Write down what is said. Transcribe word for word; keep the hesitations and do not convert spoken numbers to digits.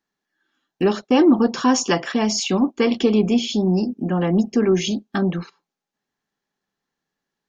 Leur thème retrace la création telle qu'elle est définie dans la mythologie hindoue.